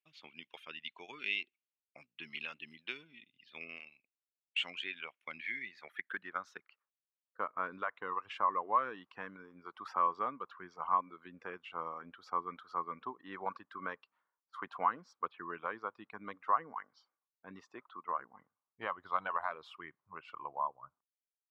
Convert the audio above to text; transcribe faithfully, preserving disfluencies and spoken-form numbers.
sont venus pour faire des liquoreux et en deux mille un-deux mille deux, ils ont changé leur point de vue, ils ont fait que des vins secs. Uh, like uh, Richard Leroy, he came in the two thousand, but with a hard vintage uh, in two thousand, two thousand two. He wanted to make sweet wines, but he realized that he can make dry wines, and he stick to dry wine. Yeah, because I never had a sweet Richard Leroy wine.